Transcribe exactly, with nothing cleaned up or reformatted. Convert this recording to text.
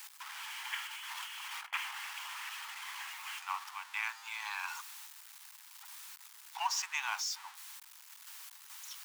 Notre dernière considération